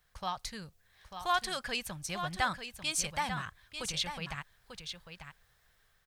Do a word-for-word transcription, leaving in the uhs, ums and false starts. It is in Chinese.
Clause two Clause two 可以总结文档、编写代码，或者是回答或者是回答。